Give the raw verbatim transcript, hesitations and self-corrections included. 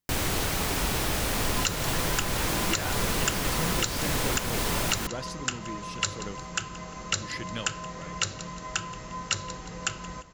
The rest of the movie is just sort of, you should know, right?